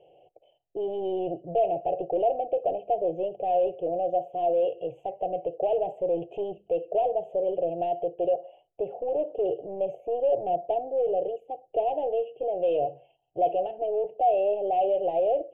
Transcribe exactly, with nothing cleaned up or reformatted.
Y bueno, particularmente con estas de Jim Carrey, que uno ya sabe exactamente cuál va a ser el chiste, cuál va a ser el remate, pero te juro que me sigo matando de la risa cada vez que la veo. La que más me gusta es Liar Liar,